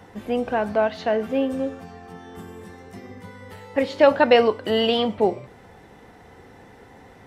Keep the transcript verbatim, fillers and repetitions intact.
Zinco, eu adoro chazinho. Pra te ter o cabelo limpo